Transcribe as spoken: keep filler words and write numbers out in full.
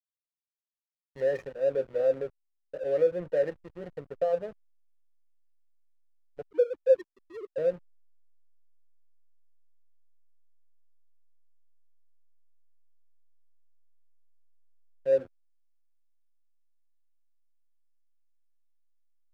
ماشي نقلب نقلب. ولازم تقليب كتير في البتاع ده. لازم تقليب كتير فاهم. حلو.